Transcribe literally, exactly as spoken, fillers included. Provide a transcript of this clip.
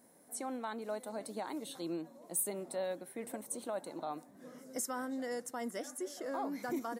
Waren die Leute heute hier eingeschrieben? Es sind äh, gefühlt fünfzig Leute im Raum. Es waren äh, zweiundsechzig, äh, oh. Dann war